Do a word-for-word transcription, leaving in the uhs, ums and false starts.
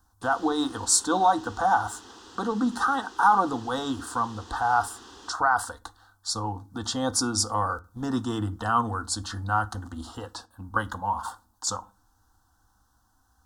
That way it'll still light the path, but it'll be kind of out of the way from the path traffic. So the chances are mitigated downwards that you're not going to be hit and break them off. So